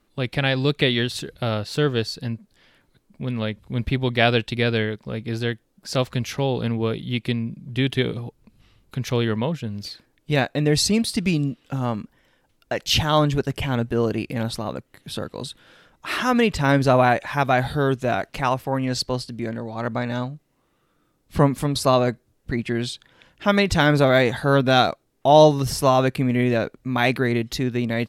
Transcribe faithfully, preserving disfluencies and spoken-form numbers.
like, can I look at your uh, service and when like when people gather together, like, is there self-control in what you can do to control your emotions? Yeah, and there seems to be um, a challenge with accountability in Slavic circles. How many times have I have I heard that California is supposed to be underwater by now from from Slavic preachers? How many times have I heard that all the Slavic community that migrated to the United